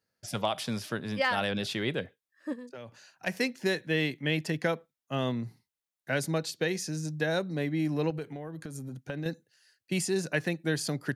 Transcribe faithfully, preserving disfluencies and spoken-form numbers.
of options for is yeah. not an issue either. So I think that they may take up um, as much space as the Deb, maybe a little bit more because of the dependent pieces. I think there's some crit-